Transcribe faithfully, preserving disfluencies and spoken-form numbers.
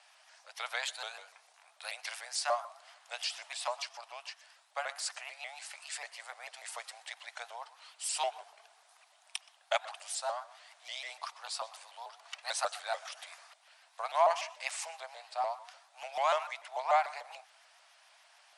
através da, da intervenção na distribuição dos produtos para que se crie efetivamente um efeito multiplicador sobre a produção e a incorporação de valor nessa atividade produtiva. Para nós é fundamental, no âmbito largamente